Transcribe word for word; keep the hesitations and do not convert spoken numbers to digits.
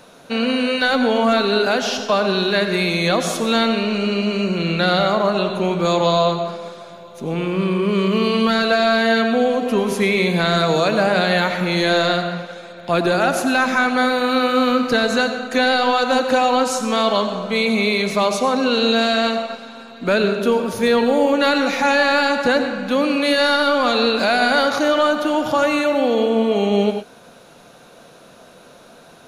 إنه الأشقى الذي يصلى النار الكبرى ثم لا يموت فيها ولا يحيا قد أفلح من تزكى وذكر اسم ربه فصلى بل تؤثرون الحياة الدنيا والآخرة خير